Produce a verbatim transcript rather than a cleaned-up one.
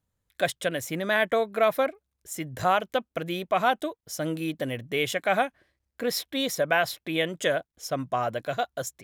कश्चन सिनेमाटोग्राफ़र् सिद्धार्थप्रदीपः तु सङ्गीतनिर्देशकः, Christie Sebastian च सम्पादकः अस्ति।